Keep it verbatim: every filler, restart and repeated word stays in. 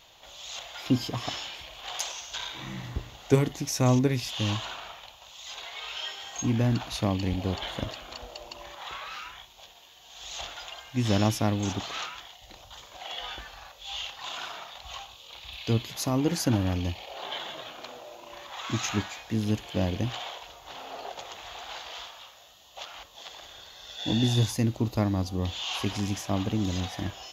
Ya. dört x saldır işte. İyi, ben saldırayım dört x. Güzel hasar vurduk. Dörtlük saldırırsın herhalde. Üçlük bir zırh verdi. O bir zırh seni kurtarmaz bro. sekizlik saldırayım da ben sana.